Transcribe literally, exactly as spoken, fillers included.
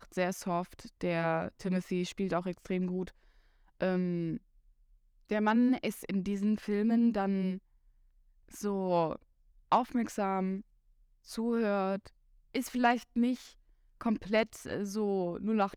sehr soft. Der Timothy spielt auch extrem gut. Ähm, der Mann ist in diesen Filmen dann so aufmerksam, zuhört, ist vielleicht nicht komplett so null acht